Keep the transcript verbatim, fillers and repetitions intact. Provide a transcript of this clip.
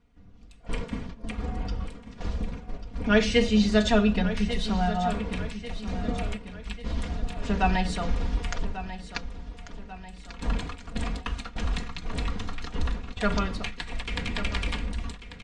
No ještě když začal víkend, no ještě samé, začal víkend, no ještě samé, že tam nejsou, že tam nejsou, že tam nejsou. Čau, polico.